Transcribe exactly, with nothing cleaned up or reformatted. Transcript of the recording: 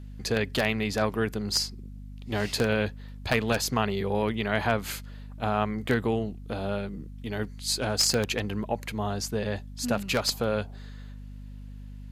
to game these algorithms, you know, to pay less money, or, you know, have um, Google, uh, you know, uh, search engine optimize their stuff mm. just for